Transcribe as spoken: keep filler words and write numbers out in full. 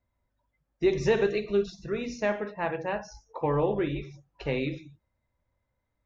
The exhibit includes three separate habitats: coral reef, cave,